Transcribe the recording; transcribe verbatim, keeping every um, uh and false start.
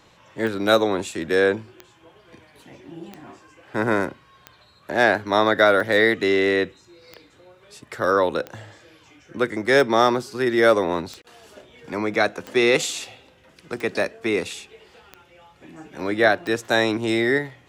Here's another one she did. Check me out. Yeah, Mama got her hair did. She curled it. Looking good, Mom. Let's see the other ones. And then we got the fish. Look at that fish. And we got this thing here.